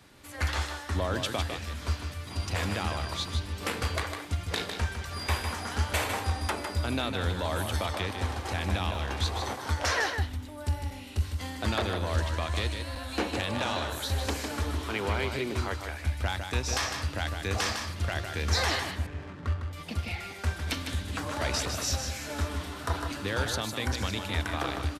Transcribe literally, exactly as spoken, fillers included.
Large bucket, ten dollars. Another large bucket, ten dollars. Another large bucket, ten dollars. Honey, why are you hitting the cart guy? Practice, practice, practice. Get there. Priceless. There are some things money can't buy.